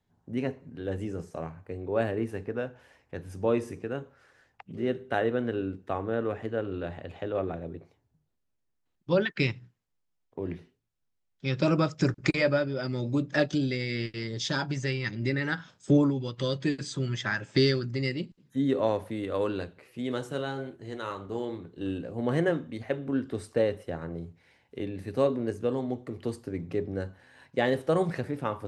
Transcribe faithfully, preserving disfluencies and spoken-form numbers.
دي كانت لذيذة الصراحة، كان جواها هريسة كده، كانت سبايسي كده. دي تقريبا الطعمية الوحيدة ال- الحلوة اللي عجبتني. بقول لك ايه، قولي. يا ترى بقى في تركيا بقى بيبقى موجود اكل شعبي زي عندنا هنا، فول وبطاطس ومش عارف ايه والدنيا دي؟ في اه في اقول لك، في مثلا هنا عندهم ال... هما هنا بيحبوا التوستات يعني. الفطار بالنسبة لهم ممكن توست بالجبنة، يعني فطارهم خفيف عن